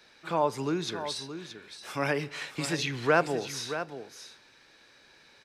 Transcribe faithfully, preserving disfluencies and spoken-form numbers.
calls losers, right? He says, you rebels.